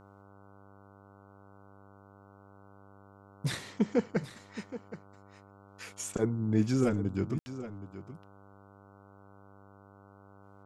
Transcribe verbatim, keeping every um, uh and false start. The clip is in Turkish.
Sen neci zannediyordun? Neci zannediyordun?